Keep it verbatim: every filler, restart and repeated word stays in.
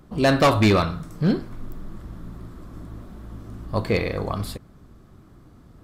length of B one. Hmm? Okay, one second.